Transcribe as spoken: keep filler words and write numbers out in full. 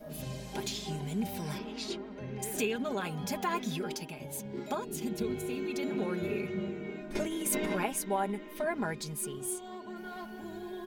but human flesh. Stay on the line to bag your tickets, but don't say we didn't warn you. Please press one for emergencies.